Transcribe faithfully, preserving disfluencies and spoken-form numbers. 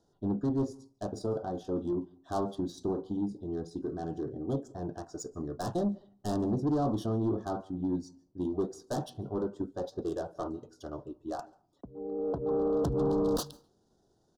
In the previous episode, I showed you how to store keys in your secret manager in Wix and access it from your backend. And in this video, I'll be showing you how to use the Wix fetch in order to fetch the data from the external A P I.